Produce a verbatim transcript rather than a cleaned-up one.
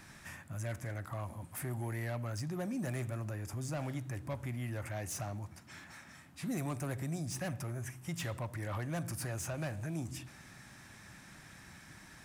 az er té el-nek a főgóriában az időben, minden évben oda jött hozzám, hogy itt egy papír, írjak rá egy számot. És mindig mondtam neki, hogy nincs, nem tudom, kicsi a papírra, hogy nem tudsz olyan számot, nem, de nincs.